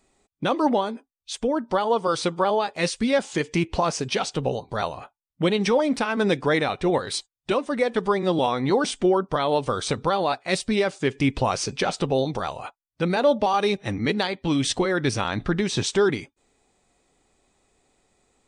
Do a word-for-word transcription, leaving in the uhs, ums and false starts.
Number one. Sportbrella Versabrella S P F fifty plus Adjustable Umbrella. When enjoying time in the great outdoors, don't forget to bring along your Sportbrella Versabrella S P F fifty plus Adjustable Umbrella. The metal body and midnight blue square design produce a sturdy,